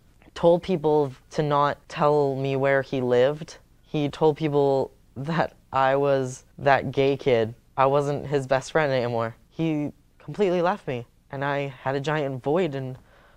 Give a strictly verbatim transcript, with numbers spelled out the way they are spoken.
told people to not tell me where he lived. He told people that I was that gay kid. I wasn't his best friend anymore. He completely left me, and I had a giant void in